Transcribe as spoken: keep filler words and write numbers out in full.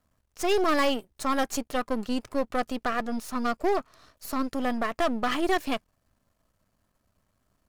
चाहिँ मलाई चलचित्रको गीतको प्रतिपादनसँगको सन्तुलनबाट बाहिर फ्याँक्छ।